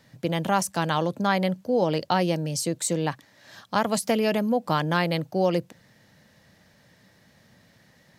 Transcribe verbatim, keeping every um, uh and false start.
Pinen raskaana ollut nainen kuoli aiemmin syksyllä. Arvostelijoiden mukaan nainen kuoli